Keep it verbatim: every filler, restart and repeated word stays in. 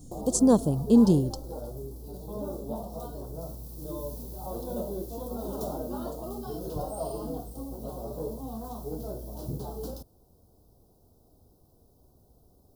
It's nothing, indeed.